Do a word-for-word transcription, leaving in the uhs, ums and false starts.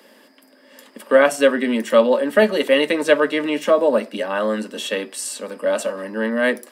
If grass is ever giving you trouble, and frankly, if anything's ever given you trouble, like the islands or the shapes or the grass aren't rendering right,